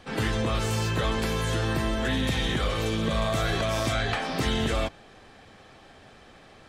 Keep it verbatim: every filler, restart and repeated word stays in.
We must come to realize we are